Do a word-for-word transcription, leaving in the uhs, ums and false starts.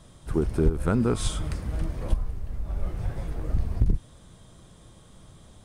with the vendors.